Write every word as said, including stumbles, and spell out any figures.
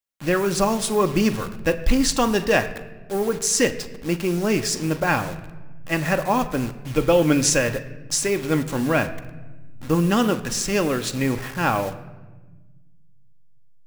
There was also a beaver that paced on the deck, or would sit, making lace in the bow, and had often, the bellman said, saved them from wreck, though none of the sailors knew how.